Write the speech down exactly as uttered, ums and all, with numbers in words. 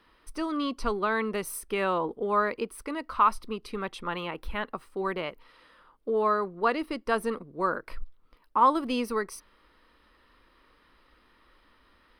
still need to learn this skill, or it's going to cost me too much money, I can't afford it, or what if it doesn't work? All of these were ex-